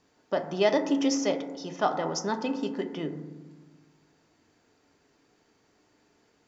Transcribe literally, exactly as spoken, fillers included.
But the other teacher said he felt there was nothing he could do.